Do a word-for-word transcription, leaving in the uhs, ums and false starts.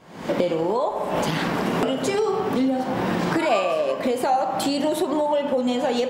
그대로 자, 쭉 늘려서 그래. 그래서 뒤로 손목을 보내서 얘